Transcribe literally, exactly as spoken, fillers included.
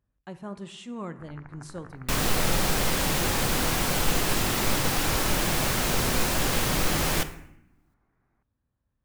I felt assured that in consulting you...